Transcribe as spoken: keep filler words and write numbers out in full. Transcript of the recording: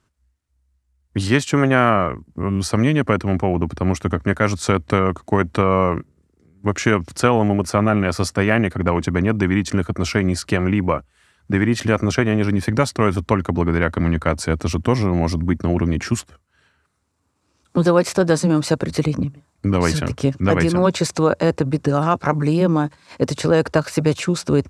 Есть у меня сомнения по этому поводу, потому что, как мне кажется, это какое-то вообще в целом эмоциональное состояние, когда у тебя нет доверительных отношений с кем-либо. Доверительные отношения, они же не всегда строятся только благодаря коммуникации. Это же тоже может быть на уровне чувств. Ну, давайте тогда займемся определениями. Давайте. Все-таки давайте. Одиночество — это беда, проблема. Это человек так себя чувствует.